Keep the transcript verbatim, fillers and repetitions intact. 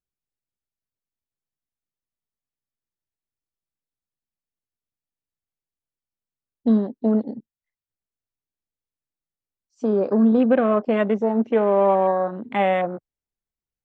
Mh, un sì, un libro che ad esempio, ehm